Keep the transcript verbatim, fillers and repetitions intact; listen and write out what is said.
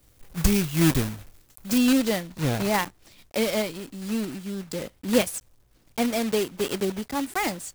Die Juden. Die Juden. Yeah. Yeah. Uh, uh, you, you, yes. And and they, they, they become friends.